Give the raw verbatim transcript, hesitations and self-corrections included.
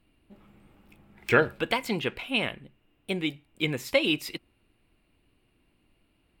Sure. But that's in Japan. In the in the States, it's